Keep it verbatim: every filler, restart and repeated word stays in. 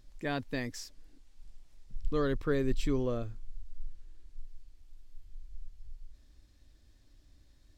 God, thanks. Lord, I pray that you'll uh,